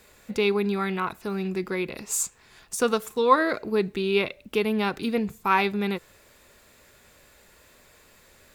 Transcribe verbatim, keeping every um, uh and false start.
day when you are not feeling the greatest. So the floor would be getting up even five minutes